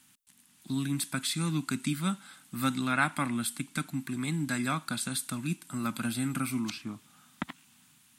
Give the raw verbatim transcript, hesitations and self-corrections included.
La inspecció educativa vetllarà per l'estricte compliment d'allò que s'ha establit en la present resolució.